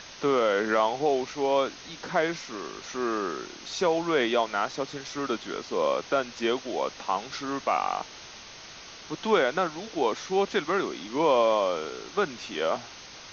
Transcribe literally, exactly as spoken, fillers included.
对，然后说一开始是萧睿要拿萧琴师的角色，但结果唐诗把不对。那如果说这里边有一个问题啊，